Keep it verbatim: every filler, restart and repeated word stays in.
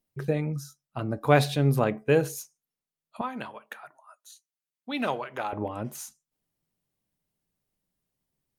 things, on the questions like this. Oh, I know what God wants. We know what God wants.